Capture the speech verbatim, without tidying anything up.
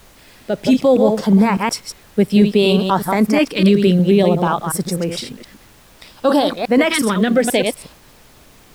But people will connect with you being authentic and you being real about the situation. Okay, the next one, number six.